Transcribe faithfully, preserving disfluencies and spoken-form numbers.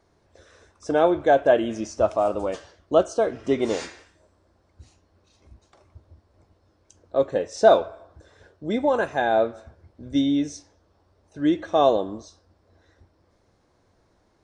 So now we've got that easy stuff out of the way. Let's start digging in. Okay, so we want to have these three columns